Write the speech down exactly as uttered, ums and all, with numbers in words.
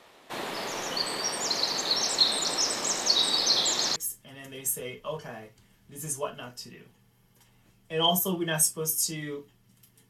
And then they say, okay, this is what not to do. And also we're not supposed to